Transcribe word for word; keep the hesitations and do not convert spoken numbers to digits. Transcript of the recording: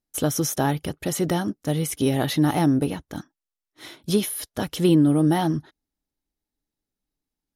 så stark att presidenter riskerar sina ämbeten. Gifta kvinnor och män